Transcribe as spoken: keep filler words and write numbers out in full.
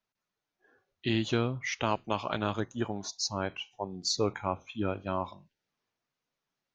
Eje starb nach einer Regierungszeit von circa vier Jahren.